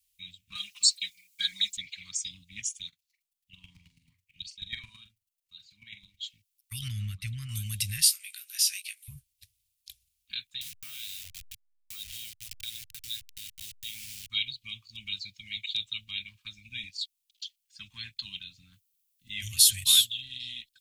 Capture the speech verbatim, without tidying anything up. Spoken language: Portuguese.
os bancos que permitem que você invista no, no exterior facilmente. Qual nome? Tem uma nômade, né? Se não me engano, essa aí que é boa. É, tem várias. Pode buscar na internet. E tem vários bancos no Brasil também que já trabalham fazendo isso. São corretoras, né? E você isso, pode...